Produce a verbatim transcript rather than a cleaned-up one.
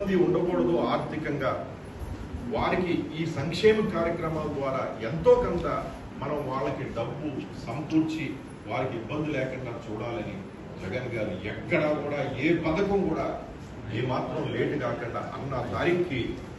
ఉండకూడదు ఆర్థికంగా వారికి ఈ సంక్షేమ కార్యక్రమాల ద్వారా ఎంతో కొంత మనం వాళ్ళకి డబ్బు సమకూర్చి వారికి ఇబ్బంది లేకుండా చూడాలని జగన్ గారు ఎక్కడా కూడా ఏ పథకం కూడా ఏమాత్రం లేట్ కాకుండా అన్న తారీఖుకి